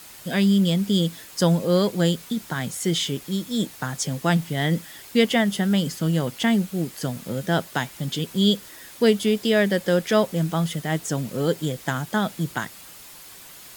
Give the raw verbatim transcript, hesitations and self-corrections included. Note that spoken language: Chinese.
二零二一年底总额为一百四十一亿八千万元，约占全美所有债务总额的百分之一。位居第二的德州联邦学贷总额也达到一百